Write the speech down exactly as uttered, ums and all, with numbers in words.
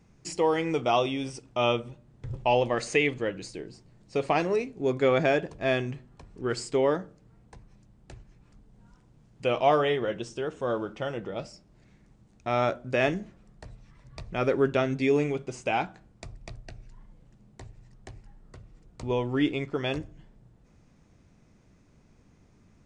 Storing the values of all of our saved registers. So finally, we'll go ahead and restore the R A register for our return address. Uh, then, now that we're done dealing with the stack, we'll re-increment